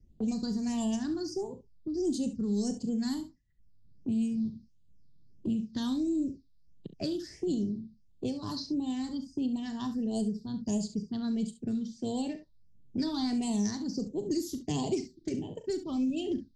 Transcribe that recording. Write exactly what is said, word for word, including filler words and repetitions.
uma coisa na Amazon, de um dia para o outro, né? E, então, enfim, eu acho uma área assim, maravilhosa, fantástica, extremamente promissora. Não é a minha área, eu sou publicitária, não tem nada a ver comigo.